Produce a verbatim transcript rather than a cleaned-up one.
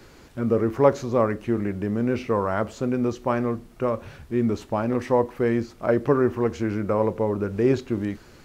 and the reflexes are acutely diminished or absent in the spinal in the spinal shock phase. Hyperreflexes usually develop over the days to weeks.